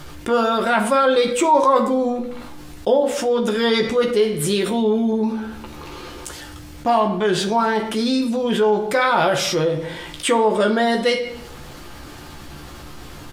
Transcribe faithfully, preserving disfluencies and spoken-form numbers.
Per avaler Tchouragou, on faudrait peut-être dire où. Pas besoin qu'il vous en cache, Tchou remède